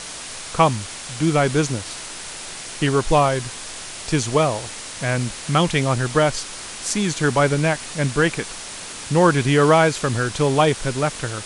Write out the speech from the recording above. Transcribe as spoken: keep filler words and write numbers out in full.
Come, do thy business." He replied, "'Tis well," and, mounting on her breast, seized her by the neck and brake it, nor did he arise from her till life had left her.